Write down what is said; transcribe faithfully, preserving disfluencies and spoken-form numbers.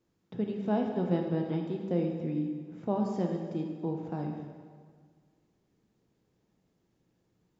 twenty five November nineteen thirty three four seventeen O five